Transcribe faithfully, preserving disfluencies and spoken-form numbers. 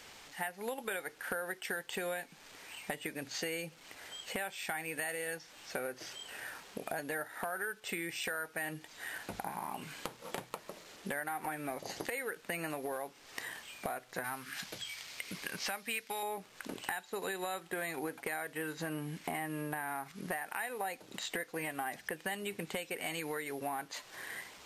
has a little bit of a curvature to it, as you can see. See how shiny that is? So it's uh, they're harder to sharpen. Um, they're not my most favorite thing in the world, but um, some people absolutely love doing it with gouges and, and uh, that. I like strictly a knife, because then you can take it anywhere you want